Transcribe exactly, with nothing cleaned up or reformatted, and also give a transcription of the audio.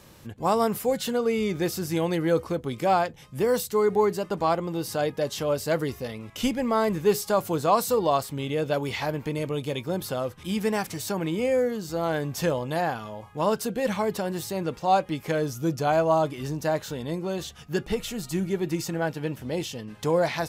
While unfortunately this is the only real clip we got, there are storyboards at the bottom of the site that show us everything. Keep in mind this stuff was also lost media that we haven't been able to get a glimpse of, even after so many years, uh, until now. While it's a bit hard to understand the plot because the dialogue isn't actually in English, the pictures do give a decent amount of information. Dora has